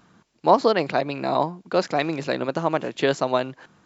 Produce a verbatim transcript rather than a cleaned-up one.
more so than climbing now because climbing is like no matter how much I cheer someone